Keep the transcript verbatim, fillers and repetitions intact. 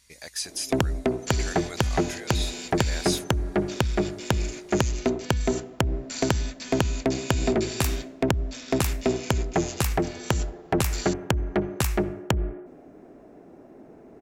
He exits the room, returning with Andreas, and asks